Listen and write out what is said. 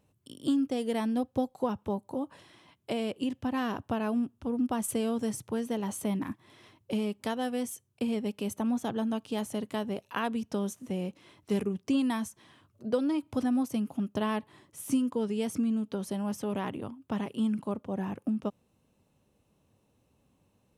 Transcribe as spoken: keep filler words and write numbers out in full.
integrando poco a poco eh, ir para, para un, por un paseo después de la cena. Eh, cada vez eh, de que estamos hablando aquí acerca de hábitos, de, de rutinas, ¿dónde podemos encontrar cinco o diez minutos en nuestro horario para incorporar un poco?